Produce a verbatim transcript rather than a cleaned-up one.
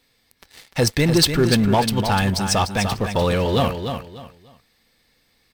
has been disproven multiple times in SoftBank's portfolio alone.